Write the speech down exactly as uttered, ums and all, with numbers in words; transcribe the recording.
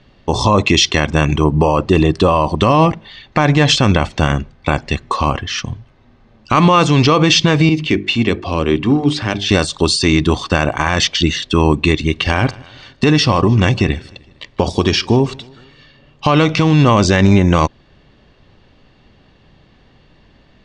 و خاکش کردند و با دل داغدار برگشتن رفتن رد کارشون. اما از اونجا بشنوید که پیر پاردوز هرچی از قصه دختر اشک ریخت و گریه کرد دلش آروم نگرفت. با خودش گفت حالا که اون نازنین نا